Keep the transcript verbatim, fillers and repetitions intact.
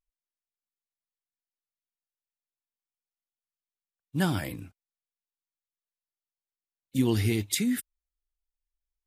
Nine. You will hear two